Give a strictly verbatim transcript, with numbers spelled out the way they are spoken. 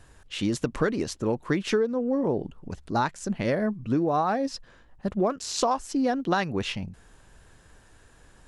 She is the prettiest little creature in the world, with flaxen hair, blue eyes, at once saucy and languishing.